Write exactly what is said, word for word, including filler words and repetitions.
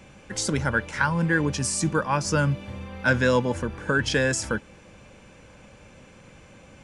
So we have our calendar, which is super awesome, available for purchase for